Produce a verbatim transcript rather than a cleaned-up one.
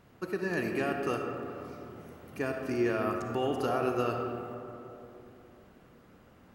Look at that, he got the got the uh, bolt out of the